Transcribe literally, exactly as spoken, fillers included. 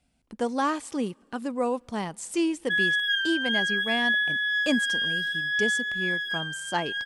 But the last leaf of the row of plants seized the beast even as he ran, and instantly he disappeared from sight.